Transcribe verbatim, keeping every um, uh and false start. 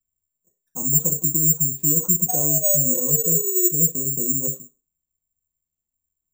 Ambos artículos han sido criticados numerosas veces debido a sus